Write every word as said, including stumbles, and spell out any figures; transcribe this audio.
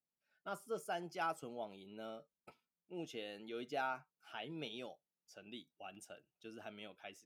那这三家纯网银呢，目前有一家还没有成立完成，就是还没有开始